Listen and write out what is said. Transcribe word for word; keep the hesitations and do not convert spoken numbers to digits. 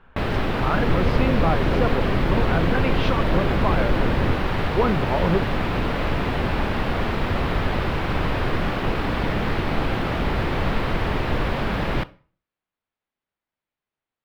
Time was seen by several people and many shots were fired. One ball hit